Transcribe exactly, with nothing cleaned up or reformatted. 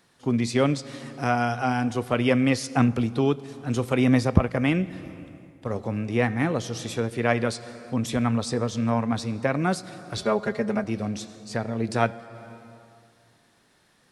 condicions ens oferia més amplitud, ens oferia més aparcament, però com diem, l'Associació de Firaires funciona amb les seves normes internes. Es veu que aquest dematí s'ha realitzat